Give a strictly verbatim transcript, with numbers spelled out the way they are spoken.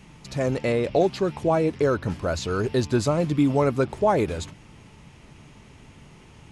ten A Ultra Quiet Air Compressor is designed to be one of the quietest